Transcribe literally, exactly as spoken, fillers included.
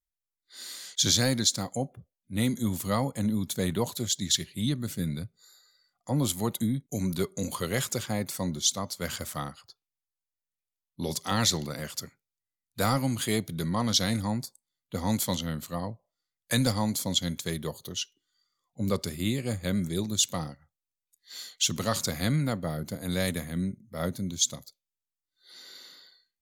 Ze zeiden: sta op, neem uw vrouw en uw twee dochters die zich hier bevinden, anders wordt u om de ongerechtigheid van de stad weggevaagd. Lot aarzelde echter. Daarom grepen de mannen zijn hand, de hand van zijn vrouw en de hand van zijn twee dochters, omdat de Heere hem wilde sparen. Ze brachten hem naar buiten en leidden hem buiten de stad.